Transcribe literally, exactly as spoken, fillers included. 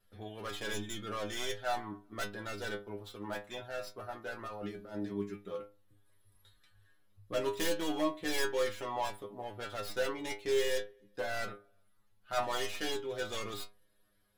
حقوق بشر لیبرالی هم مد نظر پروفسور مکلین هست و هم در مقاله بنده وجود داره. و نکته دوم که با ایشون موافق هستم اینه که در همایش دو هزار و